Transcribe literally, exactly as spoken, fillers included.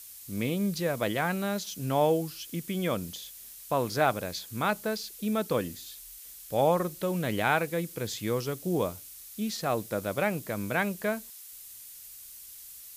Menja avellanes, nous i pinyons, pels arbres, mates i matolls. Porta una llarga i preciosa cua i salta de branca en branca